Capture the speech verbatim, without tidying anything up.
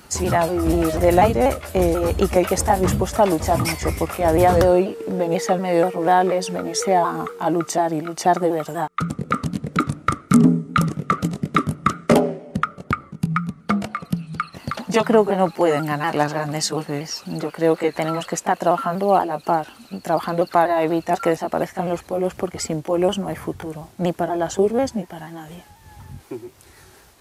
Ir a vivir del aire eh, y que hay que estar dispuesto a luchar mucho, porque a día de hoy venirse al medio rural es venirse a, a luchar y luchar de verdad. Yo creo que no pueden ganar las grandes urbes. Yo creo que tenemos que estar trabajando a la par, trabajando para evitar que desaparezcan los pueblos, porque sin pueblos no hay futuro, ni para las urbes ni para nadie.